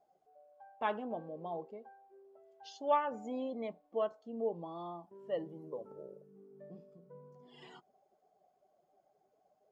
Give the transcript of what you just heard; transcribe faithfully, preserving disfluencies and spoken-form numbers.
Pas gen bon moment, OK? Choisis n'importe qui moment, fait le vin bon pour.